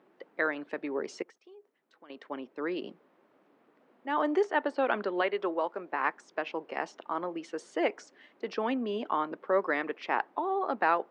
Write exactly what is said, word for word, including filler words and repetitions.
airing February sixteenth, twenty twenty-three. Now, in this episode, I'm delighted to welcome back special guest Annalisa Six to join me on the program to chat all about